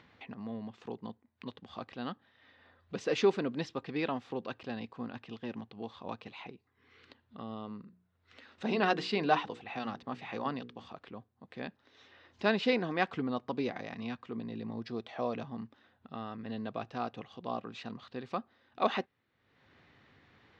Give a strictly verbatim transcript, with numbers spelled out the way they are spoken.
إحنا مو مفروض نطبخ أكلنا، بس أشوف إنه بنسبة كبيرة مفروض أكلنا يكون أكل غير مطبوخ أو أكل حي. فهنا هذا الشيء نلاحظه في الحيوانات، ما في حيوان يطبخ أكله. أوكي. ثاني شيء إنهم يأكلوا من الطبيعة، يعني يأكلوا من اللي موجود حولهم من النباتات والخضار والأشياء المختلفة، أو حتى